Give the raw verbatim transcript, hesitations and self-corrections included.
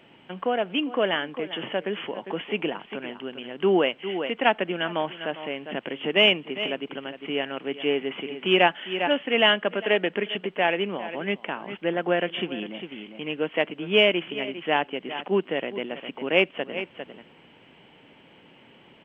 Ancora vincolante il cessate il fuoco siglato nel duemiladue. Si tratta di una mossa senza precedenti. Se la diplomazia norvegese si ritira, lo Sri Lanka potrebbe precipitare di nuovo nel caos della guerra civile. I negoziati di ieri, finalizzati a discutere della sicurezza della